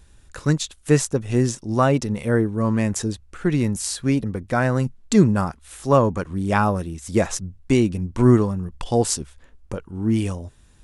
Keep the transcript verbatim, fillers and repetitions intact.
clenched fist of his, light and airy romances, pretty and sweet and beguiling, do not flow, but realities, yes, big and brutal and repulsive, but real.